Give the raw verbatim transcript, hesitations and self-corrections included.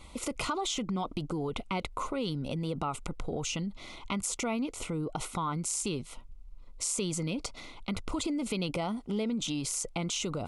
If the colour should not be good, add cream in the above proportion and strain it through a fine sieve. Season it and put in the vinegar, lemon juice and sugar.